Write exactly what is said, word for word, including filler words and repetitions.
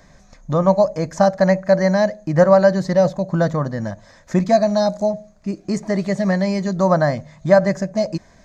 दोनों को एक साथ कनेक्ट कर देना है, इधर वाला जो सिरा है उसको खुला छोड़ देना है। फिर क्या करना है आपको कि इस तरीके से मैंने ये जो दो बनाए, ये आप देख सकते हैं